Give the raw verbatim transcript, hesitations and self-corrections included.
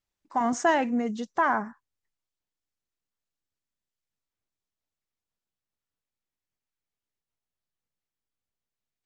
Consegue meditar?